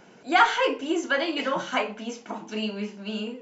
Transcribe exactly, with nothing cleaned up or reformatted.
ya hypebeast but then you don't hypebeast properly with me